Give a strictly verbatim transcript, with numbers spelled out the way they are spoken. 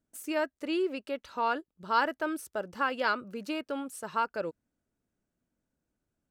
स्य त्रि wicket haul भारतं स्पर्धायां विजेतुं सहाकरोत्।